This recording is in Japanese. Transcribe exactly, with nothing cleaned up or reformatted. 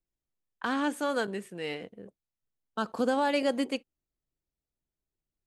ああ、そうなんですね。まあ、こだわりが出て、